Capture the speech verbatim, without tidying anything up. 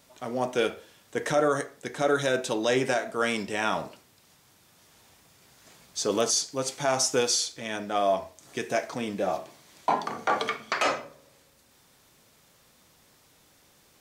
I want the, the, cutter, the cutter head to lay that grain down. So let's, let's pass this and uh, get that cleaned up.